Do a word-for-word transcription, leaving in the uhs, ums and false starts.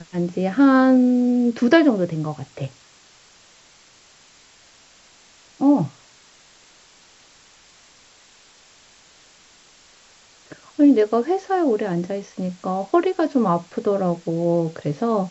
지 한 두 달 정도 된 것 같아. 어, 아니, 내가 회사에 오래 앉아 있으니까 허리가 좀 아프더라고. 그래서